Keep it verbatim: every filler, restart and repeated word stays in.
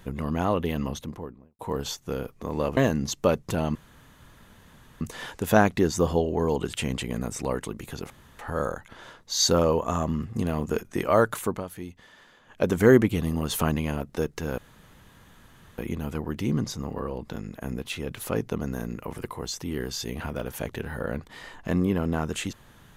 of normality, and most importantly, of course, the, the love ends. But um, the fact is the whole world is changing, and that's largely because of her. So, um, you know, the, the arc for Buffy at the very beginning was finding out that, uh, you know, there were demons in the world and, and that she had to fight them. And then over the course of the years, seeing how that affected her. And, and you know, now that she's